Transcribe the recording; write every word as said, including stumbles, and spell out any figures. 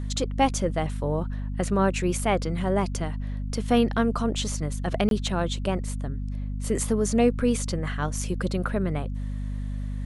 It better, therefore, as Marjorie said in her letter, to feign unconsciousness of any charge against them, since there was no priest in the house who could incriminate